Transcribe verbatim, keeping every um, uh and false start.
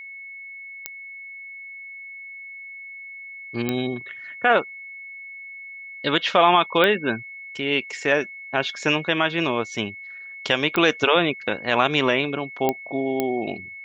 Hum, cara, eu vou te falar uma coisa que, que você acho que você nunca imaginou, assim, que a microeletrônica, ela me lembra um pouco.